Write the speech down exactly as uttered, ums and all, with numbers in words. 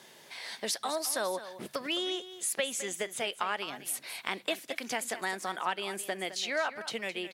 There's also three spaces that say audience, and if the contestant lands on audience, then it's your opportunity